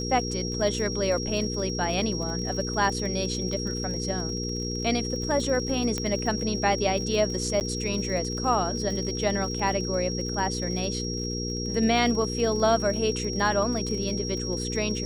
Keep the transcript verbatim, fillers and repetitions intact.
affected pleasurably or painfully by anyone of a class or nation different from his own, and if the pleasure or pain has been accompanied by the idea of the said stranger as cause under the general category of the class or nation, the man will feel love or hatred not only to the individual stranger,